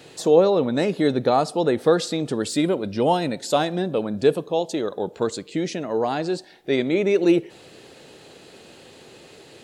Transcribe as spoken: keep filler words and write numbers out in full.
soil, and when they hear the gospel, they first seem to receive it with joy and excitement, but when difficulty or, or persecution arises, they immediately